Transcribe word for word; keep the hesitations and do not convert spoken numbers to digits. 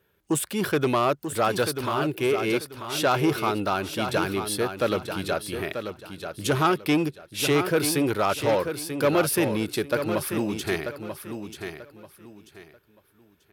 اس کی خدمات راجستھان کے ایک شاہی خاندان کی جانب سے طلب کی جاتی ہیں، جہاں کنگ شیکھر سنگھ راٹھور کمر سے نیچے تک مفلوج ہیں۔